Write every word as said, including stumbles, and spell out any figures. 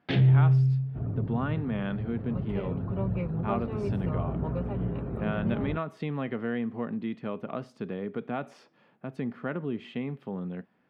cast the blind man who had been healed out of the synagogue. And that may not seem like a very important detail to us today, but that's that's incredibly shameful in there.